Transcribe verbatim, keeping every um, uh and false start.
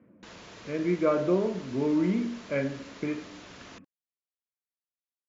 Henry Gardon, Gouri and Philip